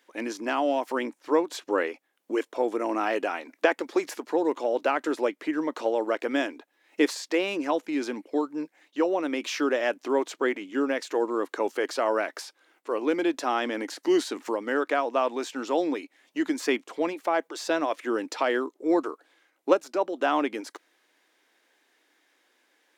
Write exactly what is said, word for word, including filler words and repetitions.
and is now offering throat spray with povidone iodine. That completes the protocol doctors like Peter McCullough recommend. If staying healthy is important, you'll want to make sure to add throat spray to your next order of Cofix R X. For a limited time and exclusive for America Out Loud listeners only, you can save twenty-five percent off your entire order. Let's double down against